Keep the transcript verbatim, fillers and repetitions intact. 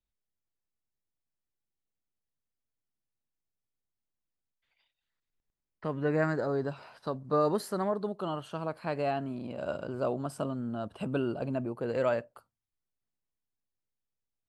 طب ده جامد قوي ده. طب بص، انا برضه ممكن ارشح لك حاجه يعني، آه، لو مثلا بتحب الاجنبي وكده، ايه رايك؟